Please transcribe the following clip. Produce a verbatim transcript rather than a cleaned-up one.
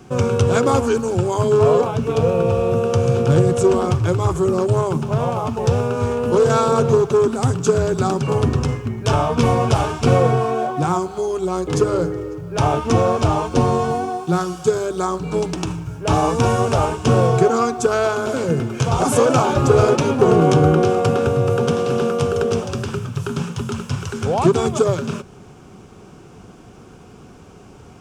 ẹ má finú wọn o ẹ̀yin tí wọn ẹ má fi ràn wọn bóyá gbogbo là ń jẹ làmú làmú là ń jẹ làmú là ń jẹ làjẹ làmú là ń jẹ làmú làmú là ń jẹ kí ló ń jẹ aṣọ là ń jẹ nígbò kí ló ń jẹ.